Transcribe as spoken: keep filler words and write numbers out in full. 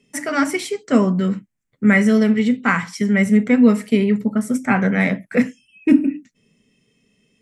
Acho que eu não assisti todo, mas eu lembro de partes, mas me pegou, fiquei um pouco assustada na época.